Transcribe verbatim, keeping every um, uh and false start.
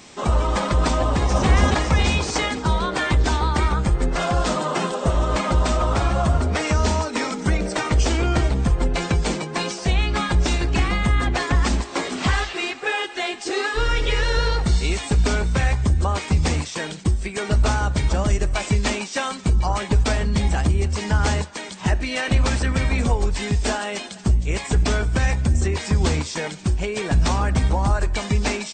Hale and Hardy, what a combination.